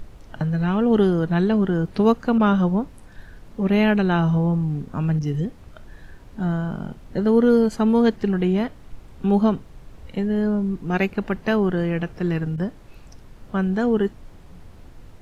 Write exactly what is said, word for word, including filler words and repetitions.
அந்த நாவல் ஒரு நல்ல ஒரு துவக்கமாகவும் உரையாடலாகவும் அமைஞ்சுது. இது ஒரு சமூகத்தினுடைய முகம், இது மறைக்கப்பட்ட ஒரு இடத்துல இருந்து வந்த ஒரு